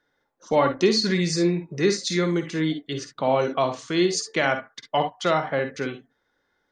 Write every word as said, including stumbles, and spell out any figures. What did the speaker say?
For this reason, this geometry is called a phase-capped octahedral.